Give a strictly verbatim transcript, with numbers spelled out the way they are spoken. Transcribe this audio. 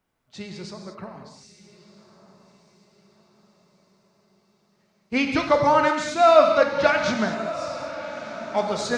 Jesus on the cross. He took upon himself the judgment of the sin.